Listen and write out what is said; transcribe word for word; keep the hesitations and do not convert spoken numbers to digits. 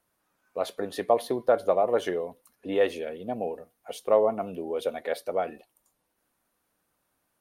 Les principals ciutats de la regió, Lieja i Namur, es troben ambdues en aquesta vall.